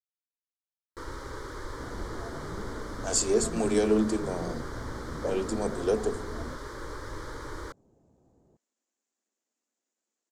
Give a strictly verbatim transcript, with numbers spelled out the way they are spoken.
Así es, murió el último, el último piloto.